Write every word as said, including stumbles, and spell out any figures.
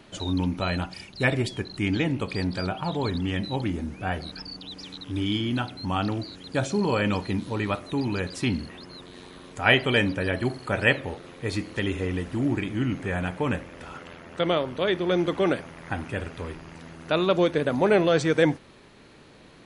Sunnuntaina järjestettiin lentokentällä avoimien ovien päivä. Niina, Manu ja Suloenokin olivat tulleet sinne. Taitolentäjä Jukka Repo esitteli heille juuri ylpeänä konettaan. Tämä on taitolentokone, hän kertoi. Tällä voi tehdä monenlaisia temppuja.